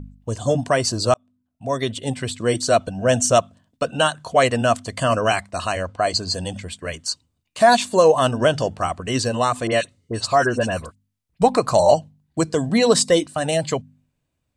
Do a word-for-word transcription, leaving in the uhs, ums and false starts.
With home prices up, mortgage interest rates up, and rents up, but not quite enough to counteract the higher prices and interest rates. Cash flow on rental properties in Lafayette is harder than ever. Book a call with the Real Estate Financial